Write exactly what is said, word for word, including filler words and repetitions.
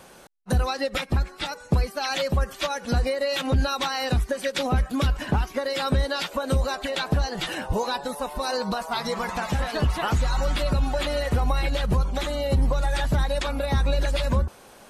दरवाजे पे ठक ठक पैसा आ रे फटफट लगे रे मुन्ना भाई रास्ते से तू हट मत आज करेगा मेहनत फन होगा तेरा कल होगा तू सफल बस आगे बढ़ता चल। आप क्या बोलते कंपनी कमाए ले बहुत मनी इनको लग रहा सारे बन रहे अगले लग रहे बहुत